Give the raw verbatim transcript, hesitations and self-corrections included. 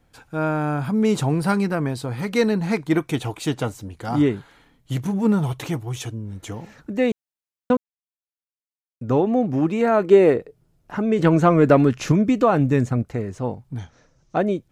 어, 한미 정상회담에서 핵에는 핵 이렇게 적시했지 않습니까? 예. 이 부분은 어떻게 보셨는지요? 근데 너무 무리하게 한미 정상회담을 준비도 안 된 상태에서 네. 아니